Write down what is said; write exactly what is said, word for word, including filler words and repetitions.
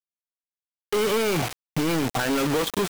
Hmm, hmm, hanya bosku